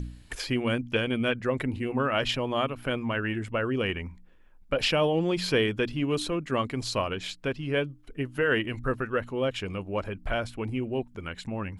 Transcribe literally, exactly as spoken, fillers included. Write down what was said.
He went, then, in that drunken humor I shall not offend my readers by relating, but shall only say that he was so drunk and sottish that he had a very imperfect recollection of what had passed when he awoke the next morning.